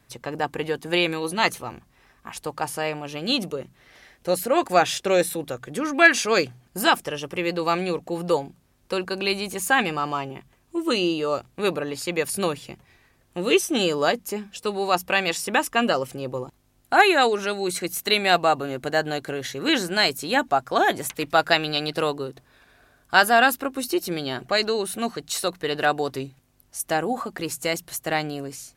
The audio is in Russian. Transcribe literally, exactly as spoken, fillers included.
когда придет время узнать вам. А что касаемо женитьбы, то срок ваш трое суток дюж большой. Завтра же приведу вам Нюрку в дом. Только глядите сами, маманя. Вы ее выбрали себе в снохи. Вы с ней ладьте, чтобы у вас промеж себя скандалов не было. А я уживусь хоть с тремя бабами под одной крышей. Вы же знаете, я покладистый, пока меня не трогают. А за раз пропустите меня, пойду усну хоть часок перед работой». Старуха, крестясь, посторонилась.